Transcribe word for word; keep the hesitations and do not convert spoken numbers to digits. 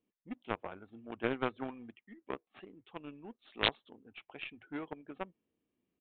Mittlerweile sind Modellversionen mit über zehn Tonnen Nutzlast und entsprechend höherem Gesamtgewicht